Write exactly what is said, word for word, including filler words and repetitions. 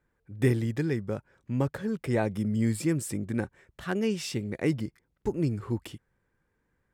ꯗꯦꯜꯂꯤꯗ ꯂꯩꯕ ꯃꯈꯜ ꯀꯌꯥꯒꯤ ꯃ꯭ꯌꯨꯖꯤꯌꯝꯁꯤꯡꯗꯨꯅ ꯊꯥꯉꯩꯁꯦꯡꯅ ꯑꯩꯒꯤ ꯄꯨꯛꯅꯤꯡ ꯍꯨꯈꯤ꯫